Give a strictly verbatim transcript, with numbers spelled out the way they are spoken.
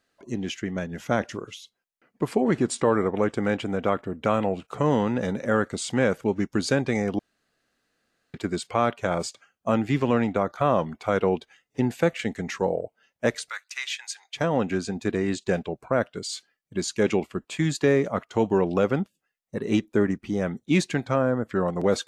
industry manufacturers. Before we get started, I would like to mention that Doctor Donald Cohn and Erica Smith will be presenting a to this podcast on viva learning dot com titled Infection Control, Expectations and Challenges in Today's Dental Practice. It is scheduled for Tuesday, October eleventh at eight thirty p m Eastern Time if you're on the West